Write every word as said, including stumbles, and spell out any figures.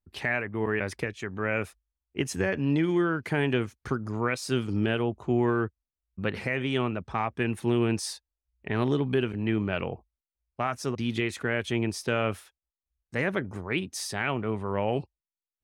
category, as Catch Your Breath. It's that newer kind of progressive metalcore, but heavy on the pop influence and a little bit of new metal. Lots of D J scratching and stuff. They have a great sound overall.